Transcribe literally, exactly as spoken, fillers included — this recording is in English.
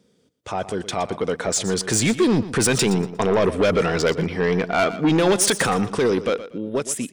popular topic with our customers, because you've been presenting on a lot of webinars I've been hearing. Uh, we know what's to come, clearly, but what's the